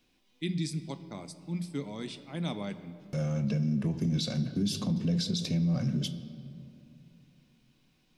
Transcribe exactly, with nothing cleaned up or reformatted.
in diesem Podcast und für euch einarbeiten. Äh, denn Doping ist ein höchst komplexes Thema, ein höchst